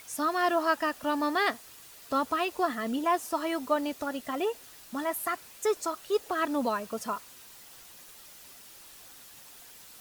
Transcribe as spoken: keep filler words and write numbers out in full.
समारोहका क्रममा तपाईँको हामीलाई सहयोग गर्ने तरिकाले मलाई साँच्चै चकित पार्नुभएको छ।